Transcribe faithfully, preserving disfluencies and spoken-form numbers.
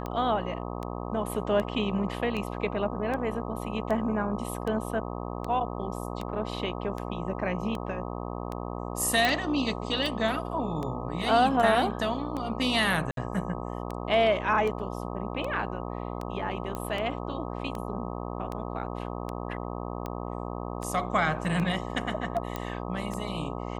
Olha, nossa, eu tô aqui muito feliz porque pela primeira vez eu consegui terminar um descansa-copos de crochê que eu fiz, acredita? Sério, amiga, que legal! E aí, tá Aham. então empenhada? É, ai, eu tô super empenhada. E aí deu certo, fiz um, faltam quatro. Só quatro, né? Mas aí,